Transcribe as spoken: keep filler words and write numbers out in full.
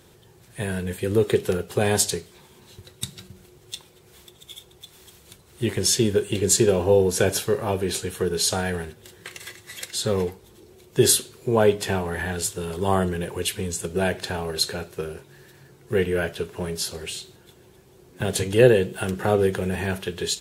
And if you look at the plastic, you can see that you can see the holes. That's for obviously for the siren. So this white tower has the alarm in it, which means the black tower's got the radioactive point source. Now to get it, I'm probably going to have to just